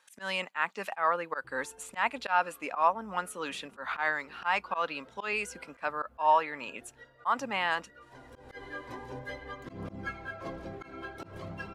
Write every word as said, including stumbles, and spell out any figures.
six million active hourly workers, Snagajob is the all-in-one solution for hiring high-quality employees who can cover all your needs, on demand.